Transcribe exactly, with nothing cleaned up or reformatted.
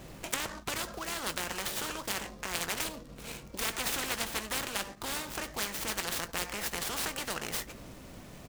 ha procurado darle su lugar a Evelyn, ya que suele defenderla con frecuencia de los ataques de sus seguidores.